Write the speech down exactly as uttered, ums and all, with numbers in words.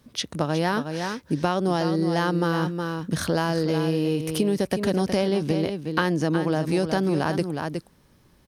שכבר היה, דיברנו על למה בכלל התקינו את התקנות האלה, ולאן זה אמור להביא אותנו, לעד